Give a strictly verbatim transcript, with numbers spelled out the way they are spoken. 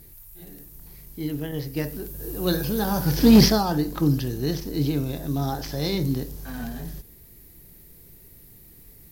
You better get, well, it's like a three-sided country, this, as you might say, isn't it? Aye.